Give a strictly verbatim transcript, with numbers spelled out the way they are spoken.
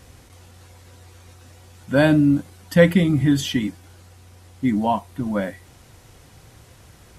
Then, taking his sheep, he walked away.